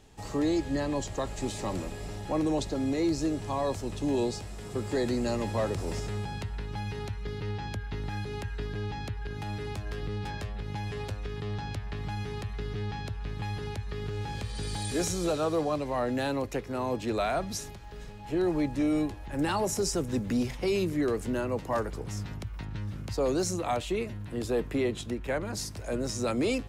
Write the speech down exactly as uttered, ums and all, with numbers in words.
create nanostructures from them. One of the most amazing, powerful tools for creating nanoparticles. This is another one of our nanotechnology labs. Here we do analysis of the behavior of nanoparticles. So this is Ashi, he's a PhD chemist, and this is Amit,